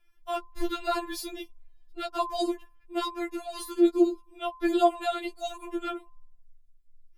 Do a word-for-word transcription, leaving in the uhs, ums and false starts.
అద్భుతంగా అనిపిస్తుంది. నాతో పాటు నా బిడ్డ వస్తువులకు నా పిల్లలు ఉండాలని కోరుకుంటున్నాను.